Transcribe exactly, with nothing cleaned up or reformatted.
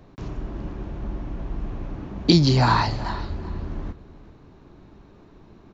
идеально